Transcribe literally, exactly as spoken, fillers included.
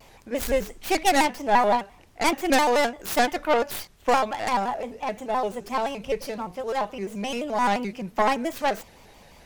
This is chicken Antonella, Antonella Santa Croce from uh, Antonella's Italian Kitchen on Philadelphia's main line. You can find this recipe